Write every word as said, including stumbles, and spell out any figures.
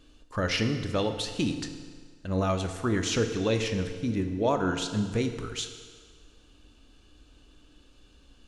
Crushing develops heat and allows a freer circulation of heated waters and vapors.